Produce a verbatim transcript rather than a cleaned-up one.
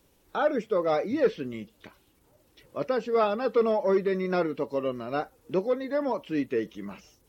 ある人がイエスに言った。私はあなたのおいでになるところなら、どこにでもついていきます。